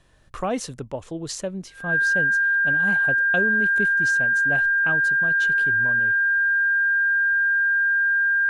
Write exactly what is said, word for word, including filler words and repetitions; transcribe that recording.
Price of the bottle was seventy-five cents, and I had only fifty cents left out of my chicken money.